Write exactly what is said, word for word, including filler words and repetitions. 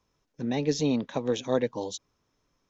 The magazine covers articles.